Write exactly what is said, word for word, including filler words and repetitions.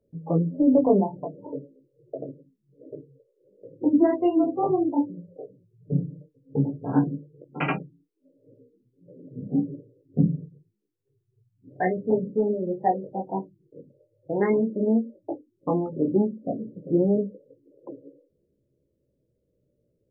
Consigo con las fotos. Y ya tengo todo el papel. Parece un sueño dejar esta casa. En años de mes, como se gusta,